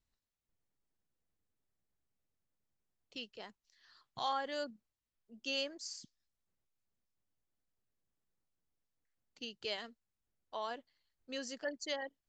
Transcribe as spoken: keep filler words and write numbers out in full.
ठीक है। और गेम्स। ठीक है। और म्यूजिकल चेयर।